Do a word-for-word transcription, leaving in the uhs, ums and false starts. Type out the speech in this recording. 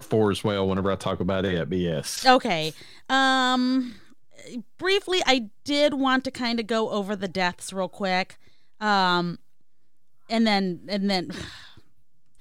four as well whenever I talk about it, but yes. Okay. Um, briefly, I did want to kind of go over the deaths real quick. Um, and then, and then